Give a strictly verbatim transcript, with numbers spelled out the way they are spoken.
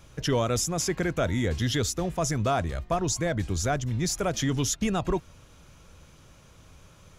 sete horas na Secretaria de Gestão Fazendária para os débitos administrativos e na Procuradoria